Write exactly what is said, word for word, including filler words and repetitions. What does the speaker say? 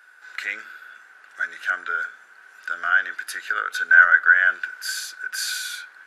king when you come to Domain in particular. It's a narrow ground. It's it's